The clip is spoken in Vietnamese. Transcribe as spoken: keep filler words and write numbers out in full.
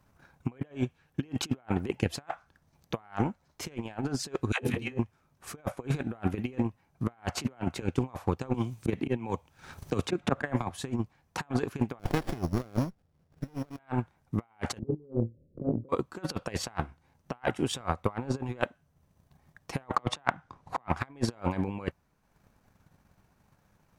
Mới đây, Liên chi đoàn Viện Kiểm sát, Tòa án thi hành án dân sự huyện Việt Yên phối hợp với huyện đoàn Việt Yên và chi đoàn trường Trung học phổ thông Việt Yên một tổ chức cho các em học sinh tham dự phiên tòa xét xử vụ án Lương Văn An và Trần Đức Lương tội cướp giật tài sản tại trụ sở Tòa án nhân dân huyện. Theo cáo trạng, khoảng hai mươi giờ ngày mười